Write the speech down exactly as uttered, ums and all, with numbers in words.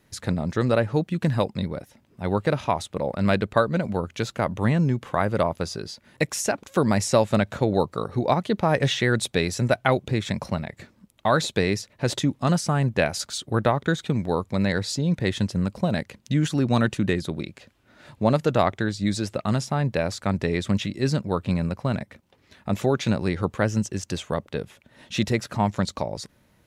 this conundrum that I hope you can help me with. I work at a hospital, and my department at work just got brand new private offices, except for myself and a coworker who occupy a shared space in the outpatient clinic. Our space has two unassigned desks where doctors can work when they are seeing patients in the clinic, usually one or two days a week. One of the doctors uses the unassigned desk on days when she isn't working in the clinic. Unfortunately, her presence is disruptive. She takes conference calls,